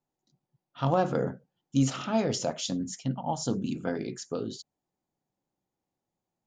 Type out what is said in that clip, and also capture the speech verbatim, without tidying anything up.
However, these higher sections can also be very exposed.